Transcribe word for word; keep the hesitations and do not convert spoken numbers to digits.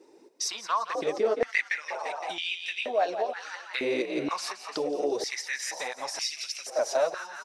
Sí, no, definitivamente, pero y te digo algo, eh, no sé tú si estés, eh, no sé si tú estás casado,